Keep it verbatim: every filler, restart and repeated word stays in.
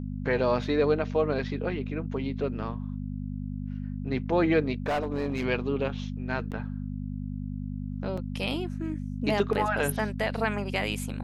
Pero así de buena forma decir, oye, quiero un pollito, no. Ni pollo, ni carne, ni verduras, nada. Ok. ¿Y ya, tú cómo pues, eres? Bastante remilgadísimo.